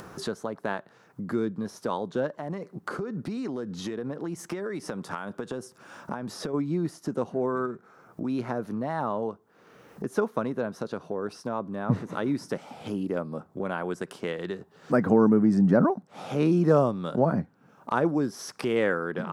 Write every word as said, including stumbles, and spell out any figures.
It's just like that good nostalgia, and it could be legitimately scary sometimes, but just I'm so used to the horror we have now. It's so funny that I'm such a horror snob now, because I used to hate them when I was a kid. Like horror movies in general? Hate them. Why? I was scared.